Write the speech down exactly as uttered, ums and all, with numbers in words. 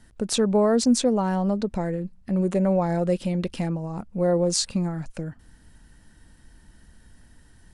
But Sir Bors and Sir Lionel departed, and within a while they came to Camelot, where was King Arthur.